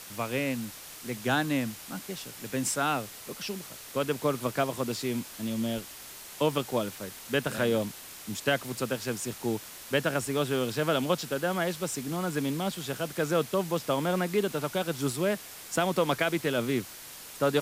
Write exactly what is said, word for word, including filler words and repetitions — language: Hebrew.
ורן, לגנם, מה הקשר? לבן סער, לא קשור בכלל. קודם כל, כבר כמה חודשים, אני אומר, over-qualified, בטח היום, עם שתי הקבוצות איך שהם שיחקו, בטח הסגנון של באר שבע, למרות שאתה יודע מה, יש בסגנון הזה מין משהו שאחד כזה עוד טוב בו, שאתה אומר, נגיד, אתה תוקח את ז'וזווה, שם אותו מכבי תל אביב.